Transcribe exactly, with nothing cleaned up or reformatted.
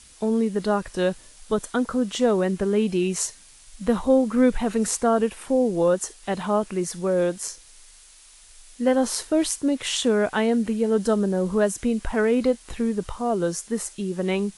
Only the doctor, but Uncle Joe and the ladies, the whole group having started forward at Hartley's words. "Let us first make sure I am the Yellow Domino who has been paraded through the parlors this evening,"